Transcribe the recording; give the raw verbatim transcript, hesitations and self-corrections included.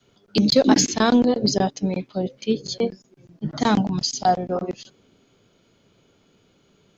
Ibyo asanga bizatuma iyi politike itanga umusaruro wifuza